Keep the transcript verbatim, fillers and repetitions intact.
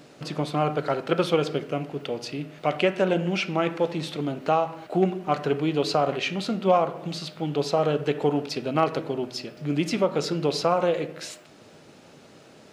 constituționale pe care trebuie să o respectăm cu toții. Parchetele nu-și mai pot instrumenta cum ar trebui dosarele și nu sunt doar, cum să spun, dosare de corupție, de înaltă corupție. Gândiți-vă că sunt dosare extrem